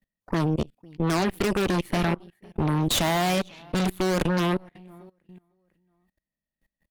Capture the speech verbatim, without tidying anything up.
Quindi non il frigorifero, non c'è il forno,